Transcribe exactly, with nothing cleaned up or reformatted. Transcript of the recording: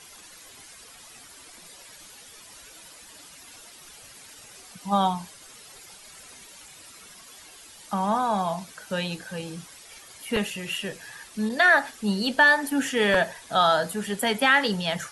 哦哦，可以可以，确实是。嗯，那你一般就是呃，就是在家里面，除